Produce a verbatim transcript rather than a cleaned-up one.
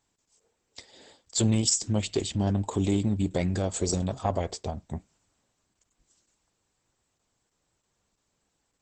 Zunächst möchte ich meinem Kollegen Wiebenga für seine Arbeit danken.